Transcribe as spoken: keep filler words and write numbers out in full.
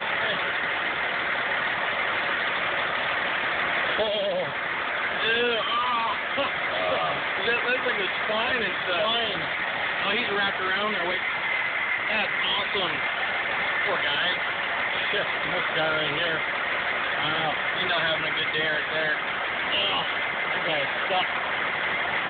Oh, yeah. Oh. That, that's like his spine and stuff. Spine. Oh, he's wrapped around there. Wait. That's awesome. Poor guy. Shit, this guy right here. Wow. He's not having a good day right there. Oh, that guy's stuck.